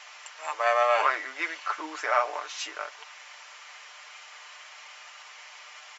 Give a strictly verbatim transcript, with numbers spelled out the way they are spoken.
Bye, bye, bye. Wait, you give me clues and I want shit out.